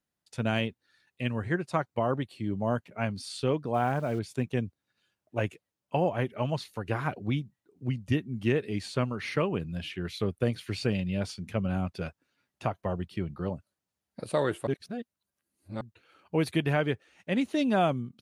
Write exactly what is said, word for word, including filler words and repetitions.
tonight, and we're here to talk barbecue. Mark, I'm so glad. I was thinking, like, oh, I almost forgot we we didn't get a summer show in this year. So thanks for saying yes and coming out to talk barbecue and grilling. That's always fun. No. Always good to have you. Anything um